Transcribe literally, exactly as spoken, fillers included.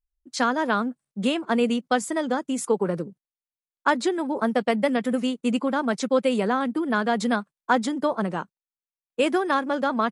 చాలా wrong. Game అనేది పర్సనల్గా తీసుకోకూడదు. అర్జున్ నువ్వు అంత పెద్ద నటుడివి, ఇది కూడా మర్చిపోతే ఎలా అంటూ నాగార్జున అర్జున్తో అనగా ఏదో నార్మల్గా